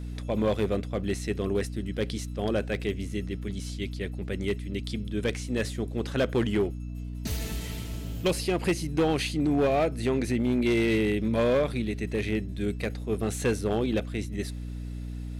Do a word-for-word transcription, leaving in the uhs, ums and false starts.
Trois morts et vingt-trois blessés dans l'ouest du Pakistan. L'attaque a visé des policiers qui accompagnaient une équipe de vaccination contre la polio. L'ancien président chinois Jiang Zemin est mort. Il était âgé de quatre-vingt-seize ans. Il a présidé